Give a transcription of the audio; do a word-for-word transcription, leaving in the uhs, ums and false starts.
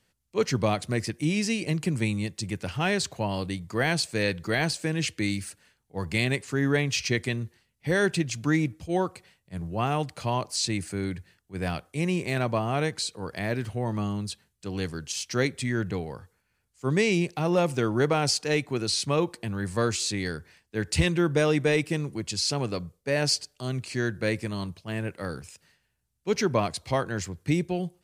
ButcherBox makes it easy and convenient to get the highest quality grass-fed, grass-finished beef, organic free-range chicken, heritage breed pork, and wild-caught seafood without any antibiotics or added hormones, delivered straight to your door. For me, I love their ribeye steak with a smoke and reverse sear, their tender belly bacon, which is some of the best uncured bacon on planet Earth. ButcherBox partners with people